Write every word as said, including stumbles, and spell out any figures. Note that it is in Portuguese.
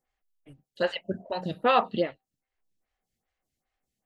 Fazer por conta própria?